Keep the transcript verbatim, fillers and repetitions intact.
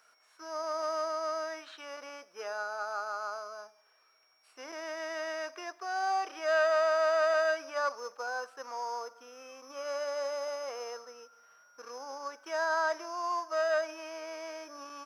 Сощердя, сык паря в посмотинелы, рутя любоени.